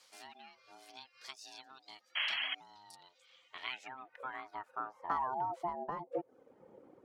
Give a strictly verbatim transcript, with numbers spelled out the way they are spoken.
Nous venons précisément de quelle euh, région province de France? Alors nous sommes